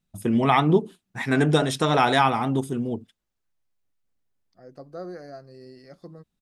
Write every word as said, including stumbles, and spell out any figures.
في المول عنده، احنا نبدأ نشتغل عليه على عنده في المول. يعني طب ده بي- يعني ياخد من